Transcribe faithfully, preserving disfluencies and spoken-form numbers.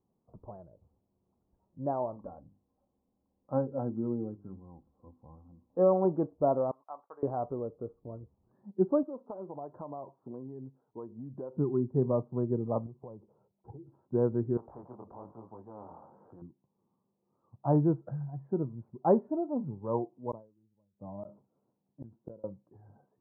planet. Now I'm done. I, I really like your world so far. It only gets better. I'm I'm pretty happy with this one. It's like those times when I come out swinging, like you definitely came out swinging, and I'm just like standing here taking the punches, like ah, shoot. I just I should have I should have just wrote what I originally thought instead of